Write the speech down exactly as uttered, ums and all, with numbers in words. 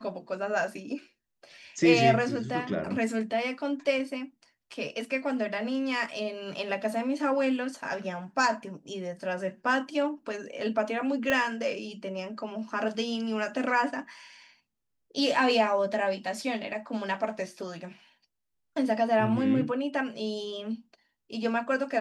como cosas así. Sí, Eh, sí, resulta, claro. resulta y acontece que es que cuando era niña en, en la casa de mis abuelos había un patio y detrás del patio, pues el patio era muy grande y tenían como un jardín y una terraza y había otra habitación, era como una parte estudio. Esa casa era muy, muy Ujú. bonita y, y yo me acuerdo que